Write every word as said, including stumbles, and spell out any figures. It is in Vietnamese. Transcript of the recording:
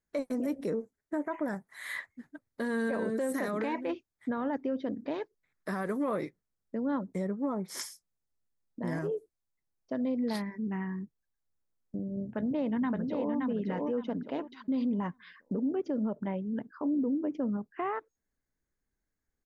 Em thấy kiểu nó rất là ờ, Kiểu tiêu chuẩn xào ra. kép ấy, nó là tiêu chuẩn kép, À đúng rồi. đúng không? Dạ đúng rồi. Dạ. Đấy, cho nên là là ừ, vấn đề nó nằm ở vấn đề nó chỗ nằm ở vì là chỗ tiêu nằm ở chuẩn chỗ kép, cho nên là đúng với trường hợp này nhưng lại không đúng với trường hợp khác.